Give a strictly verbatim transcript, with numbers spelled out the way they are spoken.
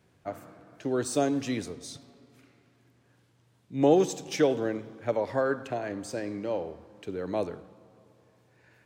to her son Jesus. Most children have a hard time saying no to their mother.